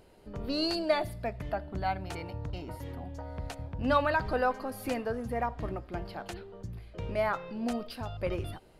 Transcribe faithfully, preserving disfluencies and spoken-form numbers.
Divina, espectacular, miren esto. No me la coloco, siendo sincera, por no plancharla. Me da mucha pereza.